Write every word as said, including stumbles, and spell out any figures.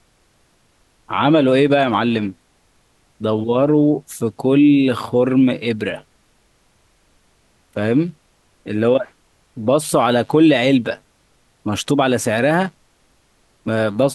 عملوا ايه بقى يا معلم؟ دوروا في كل خرم ابره. فاهم؟ اللي هو بصوا على كل علبه مشطوب على سعرها. آه،